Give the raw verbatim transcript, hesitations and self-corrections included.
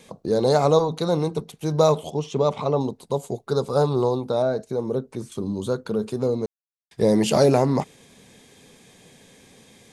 يعني هي حلاوه كده ان انت بتبتدي بقى تخش بقى في حاله من التدفق كده، فاهم؟ لو انت قاعد كده مركز في المذاكره كده، يعني مش عايل هم